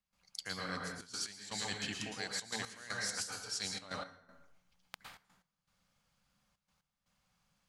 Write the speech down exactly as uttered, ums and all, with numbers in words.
You know, it's just seeing so many people and so many friends at the same time.